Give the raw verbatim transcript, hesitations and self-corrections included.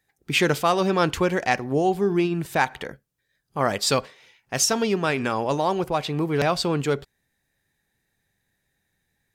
Be sure to follow him on Twitter at Wolverine Factor. Alright, so as some of you might know, along with watching movies, I also enjoy